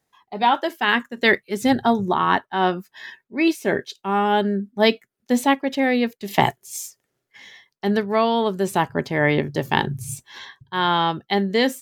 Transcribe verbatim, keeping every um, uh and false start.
about the fact that there isn't a lot of research on, like, the Secretary of Defense and the role of the Secretary of Defense. Um, and this